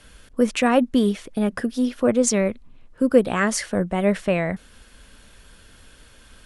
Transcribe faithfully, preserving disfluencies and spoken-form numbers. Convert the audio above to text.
With dried beef and a cookie for dessert, who could ask for better fare?